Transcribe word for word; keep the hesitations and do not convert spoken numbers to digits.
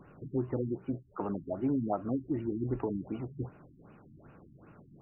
в случае радиоактивного нападения на одной из его дипломатических